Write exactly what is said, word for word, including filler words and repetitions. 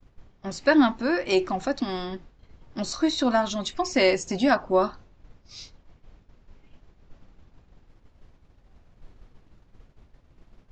on se perd un peu et qu'en fait on, on se rue sur l'argent. Tu penses que c'est- c'était dû à quoi?